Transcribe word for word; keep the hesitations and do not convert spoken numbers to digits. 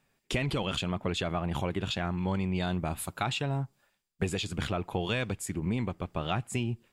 כן, כעורך של מאקו לשעבר, אני יכול להגיד לך שהיה המון עניין בהפקה שלה, בזה שזה בכלל קורה, בצילומים, בפפרצי,